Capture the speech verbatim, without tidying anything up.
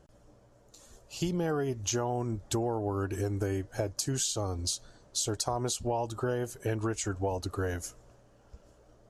He married Joan Dorward and they had two sons, Sir Thomas Waldegrave and Richard Waldegrave.